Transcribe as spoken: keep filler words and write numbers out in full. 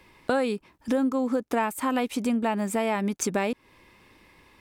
ओइ रोंगौ होत्रा सालायफिदिंब्लानो जाया मिथिबाय.